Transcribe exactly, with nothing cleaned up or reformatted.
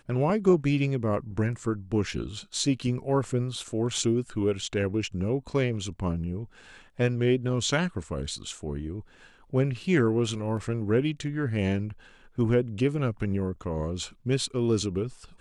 And why go beating about Brentford bushes, seeking orphans, forsooth, who had established no claims upon you, and made no sacrifices for you, when here was an orphan ready to your hand, who had given up in your cause Miss Elizabeth,